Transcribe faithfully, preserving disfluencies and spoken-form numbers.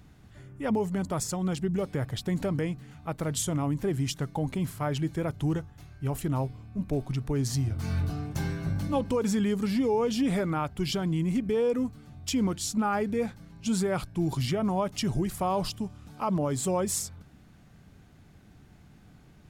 E a movimentação nas bibliotecas tem também a tradicional entrevista com quem faz literatura e, ao final, um pouco de poesia. No Autores e Livros de hoje, Renato Janine Ribeiro, Timothy Snyder, José Arthur Gianotti, Rui Fausto, Amós Oz,